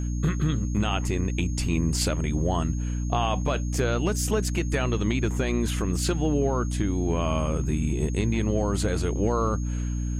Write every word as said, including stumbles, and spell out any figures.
not in eighteen seventy-one. Uh, but uh, let's let's get down to the meat of things, from the Civil War to uh, the Indian Wars, as it were.